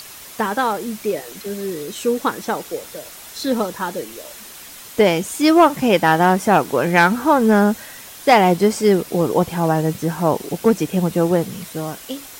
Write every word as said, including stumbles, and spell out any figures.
达到一点就是舒缓效果的适合它的油。对，希望可以达到效果。然后呢再来就是我我调完了之后，我过几天我就问你说，诶